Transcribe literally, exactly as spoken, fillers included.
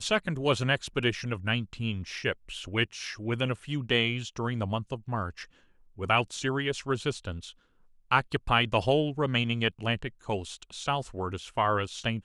The second was an expedition of nineteen ships, which, within a few days during the month of March, without serious resistance, occupied the whole remaining Atlantic coast southward as far as Saint